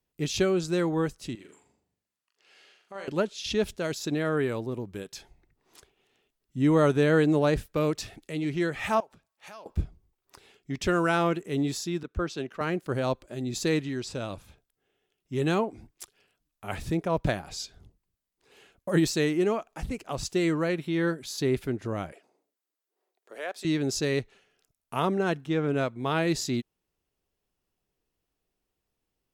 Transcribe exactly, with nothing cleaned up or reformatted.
It shows their worth to you. All right, let's shift our scenario a little bit. You are there in the lifeboat and you hear, help, help. You turn around and you see the person crying for help and you say to yourself, you know, I think I'll pass. Or you say, you know what, I think I'll stay right here safe and dry. Perhaps you even say, I'm not giving up my seat.